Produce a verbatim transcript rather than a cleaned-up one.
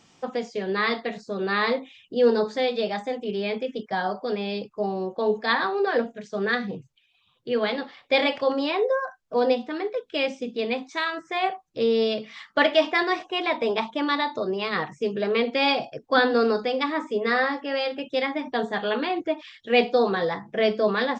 profesional, personal, y uno se llega a sentir identificado con, él, con, con cada uno de los personajes. Y bueno, te recomiendo honestamente que si tienes chance, eh, porque esta no es que la tengas que maratonear, simplemente cuando no tengas así nada que ver, que quieras descansar la mente, retómala, retómala